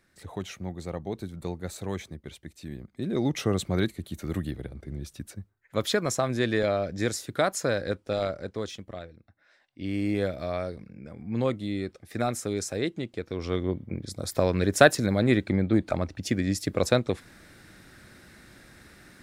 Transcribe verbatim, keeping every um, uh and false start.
если хочешь много заработать в долгосрочной перспективе. Или лучше рассмотреть какие-то другие варианты инвестиций. Вообще, на самом деле, диверсификация это, — это очень правильно. И а, многие там, финансовые советники, это уже, не знаю, стало нарицательным, они рекомендуют там, от пяти до десяти процентов